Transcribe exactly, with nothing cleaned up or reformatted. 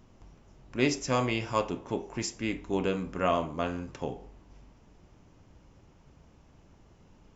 Please Tell Me How to Cook Crispy Golden Brown mantou